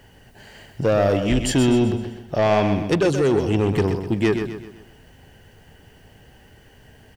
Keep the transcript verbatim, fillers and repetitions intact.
the YouTube. Um, it does very well. You know, we get we get